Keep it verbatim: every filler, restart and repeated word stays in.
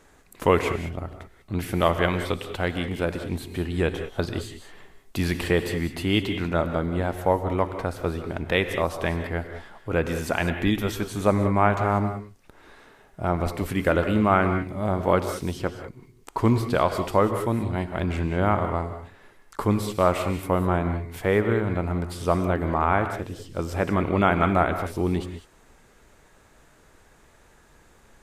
Voll schön gesagt. Und ich finde auch, wir haben uns da total gegenseitig inspiriert. Also ich, diese Kreativität, die du da bei mir hervorgelockt hast, was ich mir an Dates ausdenke, oder dieses eine Bild, was wir zusammen gemalt haben, äh, was du für die Galerie malen äh, wolltest. Und ich habe Kunst ja auch so toll gefunden. Ich war Ingenieur, aber Kunst war schon voll mein Fable. Und dann haben wir zusammen da gemalt. Hätte ich, also das hätte man ohne einander einfach so nicht